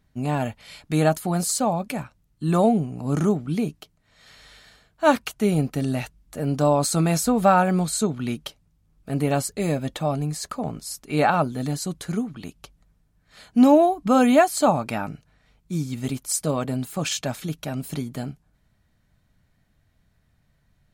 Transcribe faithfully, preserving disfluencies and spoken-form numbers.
Ungar ber att få en saga, lång och rolig. Ack, det är inte lätt en dag som är så varm och solig, men deras övertalningskonst är alldeles otrolig. Nå, börja sagan, ivrigt stör den första flickan friden.